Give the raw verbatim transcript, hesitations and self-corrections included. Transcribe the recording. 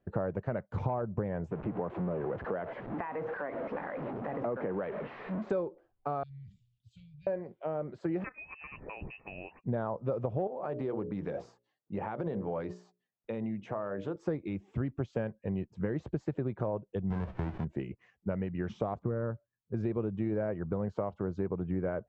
card, the kind of card brands that people are familiar with, correct? That is correct, Larry. That is okay, correct. Right. So, um, then, um, so you have, now the, the whole idea would be this. You have an invoice and you charge, let's say a three percent, and it's very specifically called administration fee. Now maybe your software is able to do that, your billing software is able to do that.